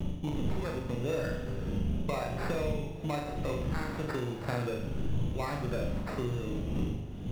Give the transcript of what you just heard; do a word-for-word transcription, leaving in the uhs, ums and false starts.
you can do everything there. But so much of constantly kind of line with us to